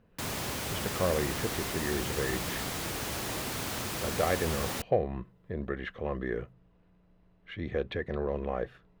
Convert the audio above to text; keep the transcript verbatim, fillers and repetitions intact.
Mister Carley, fifty-three years of age, uh, died in her home in British Columbia. She had taken her own life.